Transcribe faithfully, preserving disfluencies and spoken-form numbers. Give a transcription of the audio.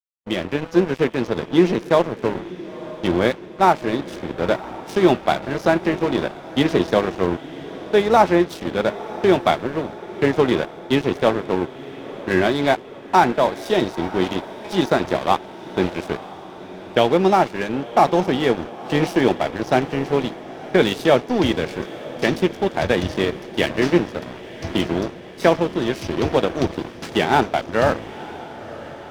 免征增值税政策的应税销售收入，仅为纳税人取得的适用百分之三征收率的应税销售收入。对于纳税人取得的适用百分之五征收率的应税销售收入，仍然应该按照现行规定计算缴纳增值税。小规模纳税人大多数业务均适用百分之三征收率，这里需要注意的是前期出台的一些减征政策，比如销售自己使用过的物品减按百分之二。